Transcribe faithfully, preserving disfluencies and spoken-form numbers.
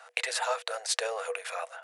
It is half done still, Holy Father.